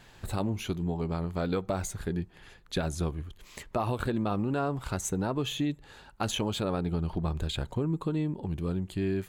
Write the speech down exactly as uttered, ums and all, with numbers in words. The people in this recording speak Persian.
تموم شد اون موقع برنامه، ولی بحث خیلی جذابی بود. به هر حال خیلی ممنونم، خسته نباشید. از شما شنوندگان خوبم تشکر میکنیم. امیدواریم که